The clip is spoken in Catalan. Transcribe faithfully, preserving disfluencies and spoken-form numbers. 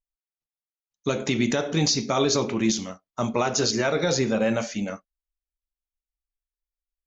L'activitat principal és el turisme, amb platges llargues i d'arena fina.